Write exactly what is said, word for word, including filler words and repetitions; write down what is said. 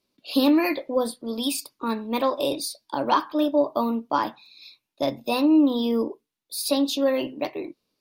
Hammered was released on Metal Is, a rock label owned by the then-new Sanctuary Records.